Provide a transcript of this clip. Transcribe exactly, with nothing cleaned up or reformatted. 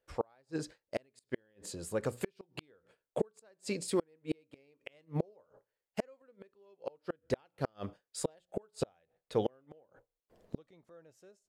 prizes, and experiences like official gear, courtside seats to an N B A game, and more. Head over to michelob ultra dot com slash courtside to learn more. Looking for an assist?